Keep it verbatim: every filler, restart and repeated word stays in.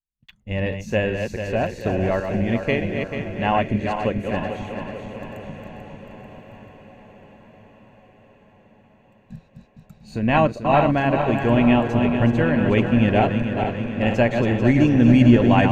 and it says success, so we are communicating. Now I can just click finish. So now it's automatically going out to the printer and waking it up, and it's actually reading the media live.